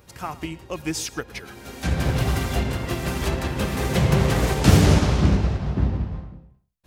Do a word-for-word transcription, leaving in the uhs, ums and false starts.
copy of this scripture.